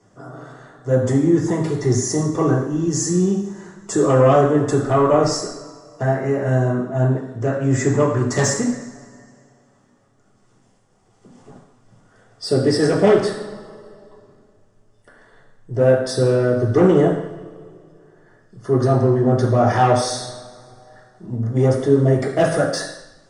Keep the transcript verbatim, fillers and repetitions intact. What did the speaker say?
That do you think it is simple and easy to arrive into paradise uh, um, and that you should not be tested? So this is a point. That uh, the dunya, for example, we want to buy a house, we have to make effort